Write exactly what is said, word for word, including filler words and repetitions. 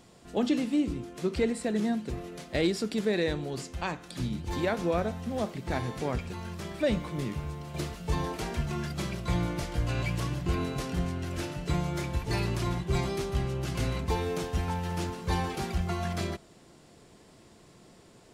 Onde ele vive? Do que ele se alimenta? É isso que veremos aqui e agora no Aplicar Repórter. Vem comigo!